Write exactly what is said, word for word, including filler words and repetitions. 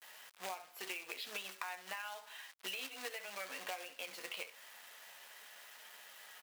one to do, which means I'm now leaving the living room and going into the kitchen.